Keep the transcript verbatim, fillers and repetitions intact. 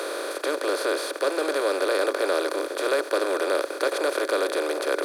డ్యూప్లెసిస్ పంతొమ్మిది వందల ఎనభై నాలుగు జూలై పదమూడున దక్షిణాఫ్రికాలో జన్మించారు.